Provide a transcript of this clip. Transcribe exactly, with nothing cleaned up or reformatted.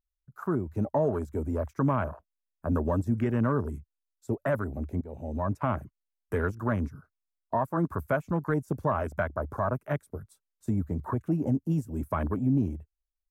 The crew can always go the extra mile, and the ones who get in early so everyone can go home on time. There's Grainger, offering professional-grade supplies backed by product experts so you can quickly and easily find what you need.